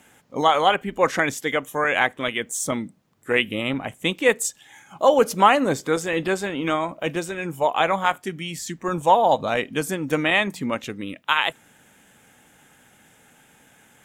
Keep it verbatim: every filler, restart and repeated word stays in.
a lot, a lot of people are trying to stick up for it, acting like it's some great game. I think it's, oh, it's mindless. Doesn't it? Doesn't you know? It doesn't involve. I don't have to be super involved. I, it doesn't demand too much of me. I.